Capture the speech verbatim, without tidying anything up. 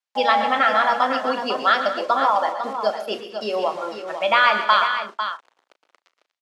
กินร้านนี้มานานแล้วแล้วตอนนี้กูหิวมากแต่กูต้องรอแบบเกือบสิบคิวอ่ะมันไม่ได้หรือเปล่า